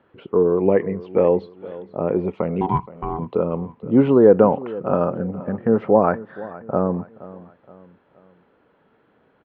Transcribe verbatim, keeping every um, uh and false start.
or lightning spells uh, is if I need them. And, um, usually I don't, uh, and, and here's why. Um,